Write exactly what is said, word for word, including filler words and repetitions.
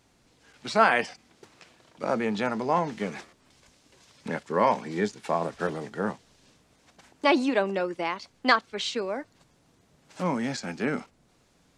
Besides, Bobby and Jenna belong together. After all, he is the father of her little girl. Now, you don't know that. Not for sure. Oh, yes, I do.